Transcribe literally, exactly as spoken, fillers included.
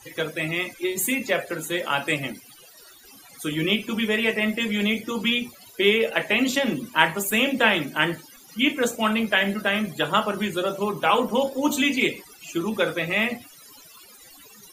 करते हैं, इसी चैप्टर से आते हैं। So you need to be very attentive, you need to be pay attention at the same time and keep responding time to time. जहां पर भी जरूरत हो, डाउट हो, पूछ लीजिए। शुरू करते हैं